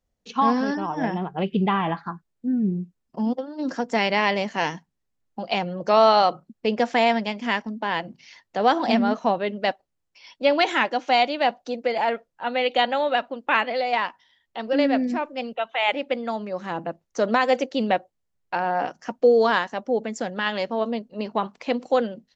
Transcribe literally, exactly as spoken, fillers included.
ชอ่อบมาโดยตลอดเลยหาลังๆก็เลยกินได้แล้วค่ะอืมอืมเข้าใจได้เลยค่ะของแอมก็เป็นกาแฟเหมือนกันค่ะคุณป่านแต่ว่าของแอมอะขออืมเป็นแบบยังไม่หากาแฟที่แบบกินเป็นออเมริกาโน่แบบคุณป่านได้เลยอ่ะแอมก็อืเลยแบบชอบมกินกาแฟที่เป็นนมอยู่ค่ะแบบส่วนมากก็จะกินแบบเอ่อคาปูค่ะคาปูเป็นส่วนมากเลยเพราะว่ามันมีความเข้มข้น